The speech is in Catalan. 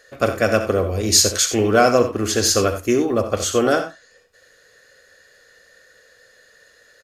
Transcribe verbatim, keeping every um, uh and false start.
per cada prova i s'exclourà del procés selectiu la persona